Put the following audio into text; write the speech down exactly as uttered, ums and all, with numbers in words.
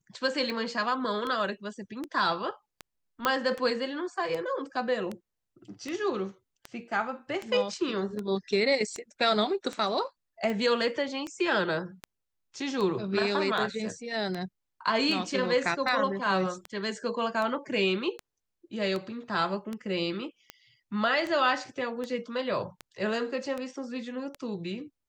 Tipo assim, ele manchava a mão na hora que você pintava, mas depois ele não saía não do cabelo. Te juro. Ficava Nossa, perfeitinho. eu vou querer esse. Qual é o nome que tu falou? É violeta genciana. Te juro, na Violeta farmácia. genciana. Aí Nossa, eu tinha vou vezes que eu catar colocava, depois. tinha vezes que eu colocava no creme, e aí eu pintava com creme, mas eu acho que tem algum jeito melhor. Eu lembro que eu tinha visto uns vídeos no YouTube